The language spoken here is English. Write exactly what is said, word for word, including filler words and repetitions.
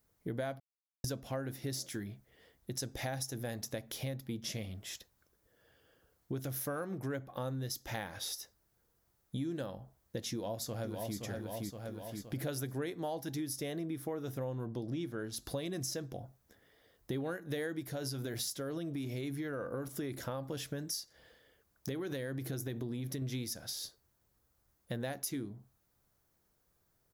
Your baptism is a part of history. It's a past event that can't be changed. With a firm grip on this past, you know that you also have you a future. Have, also have a future. Because the great multitude standing before the throne were believers, plain and simple. They weren't there because of their sterling behavior or earthly accomplishments. They were there because they believed in Jesus. And that too